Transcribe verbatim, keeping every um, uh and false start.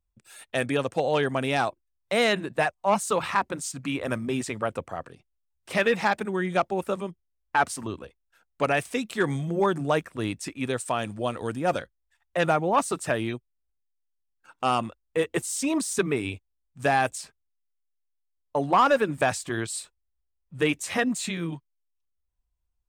and be able to pull all your money out. And that also happens to be an amazing rental property. Can it happen where you got both of them? Absolutely. But I think you're more likely to either find one or the other. And I will also tell you, um, it, it seems to me that a lot of investors, they tend to